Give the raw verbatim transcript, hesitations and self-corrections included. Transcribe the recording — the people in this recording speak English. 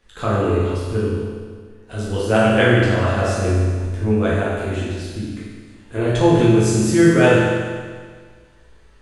currently in hospital, as was that of every Tallahassean with whom I had occasion to speak, and I told him with sincere gratitude